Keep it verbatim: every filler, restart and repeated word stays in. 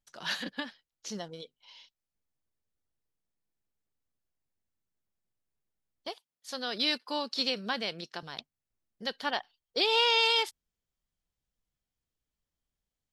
か？ちなみに。えその有効期限までみっかまえ。だから、ええ